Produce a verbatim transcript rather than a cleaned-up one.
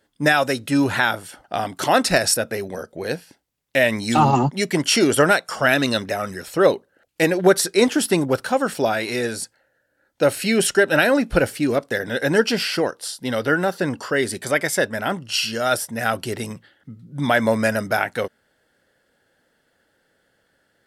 Now, they do have um, contests that they work with, and you uh-huh. you can choose. They're not cramming them down your throat. And what's interesting with Coverfly is the few script, and I only put a few up there, and they're just shorts. You know, they're nothing crazy. Because like I said, man, I'm just now getting my momentum back.